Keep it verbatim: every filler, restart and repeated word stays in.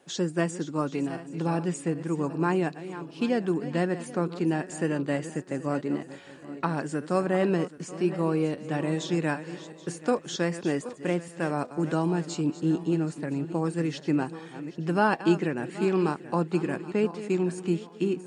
šezdeset godina, dvadeset drugog maja hiljadu devetsto sedamdesete. godine, a za to vreme stigao je da režira sto šesnaest predstava u domaćim i inostranim pozorištima, dva igrana filma, odigra pet filmskih i